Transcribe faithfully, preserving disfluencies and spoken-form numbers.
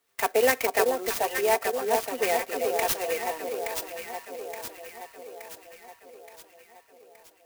Kapelak eta buruzarriak onartu behar dira ikasgeletan.